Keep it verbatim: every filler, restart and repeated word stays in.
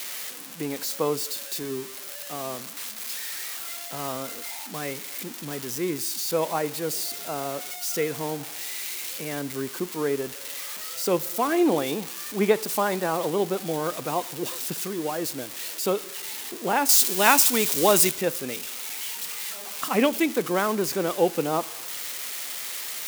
being exposed to um, uh, my my disease. So I just uh, stayed home and recuperated. So finally, we get to find out a little bit more about the three wise men. So last last week was Epiphany. I don't think the ground is going to open up